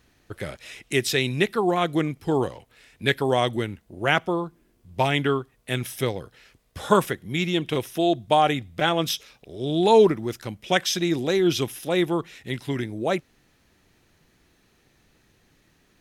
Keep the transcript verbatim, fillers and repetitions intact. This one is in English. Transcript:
It's a Nicaraguan puro, Nicaraguan wrapper, binder, and filler. Perfect medium to full-bodied balance, loaded with complexity, layers of flavor, including white